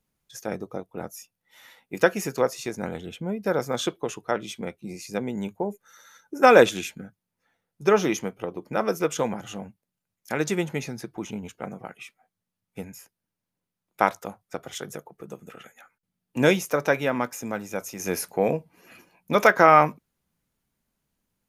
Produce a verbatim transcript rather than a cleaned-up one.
Przystaje do kalkulacji. I w takiej sytuacji się znaleźliśmy i teraz na szybko szukaliśmy jakichś zamienników. Znaleźliśmy. Wdrożyliśmy produkt, nawet z lepszą marżą, ale dziewięć miesięcy później niż planowaliśmy. Więc warto zapraszać zakupy do wdrożenia. No i strategia maksymalizacji zysku. No taka